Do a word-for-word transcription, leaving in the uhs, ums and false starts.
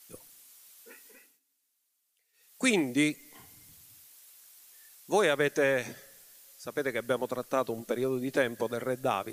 Quindi voi avete, sapete che abbiamo trattato un periodo di tempo del re David,